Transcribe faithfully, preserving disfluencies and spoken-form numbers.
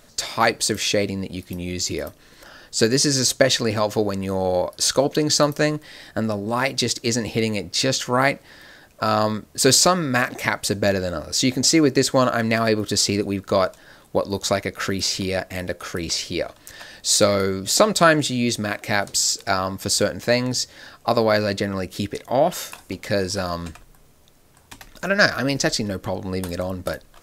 types of shading that you can use here. So this is especially helpful when you're sculpting something and the light just isn't hitting it just right. Um, so some matte caps are better than others. So you can see with this one, I'm now able to see that we've got what looks like a crease here and a crease here. So sometimes you use matte caps um, for certain things. Otherwise, I generally keep it off because, um, I don't know, I mean, it's actually no problem leaving it on, but